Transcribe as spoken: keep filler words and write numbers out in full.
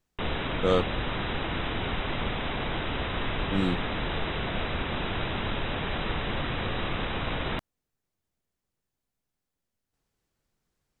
اه. امم.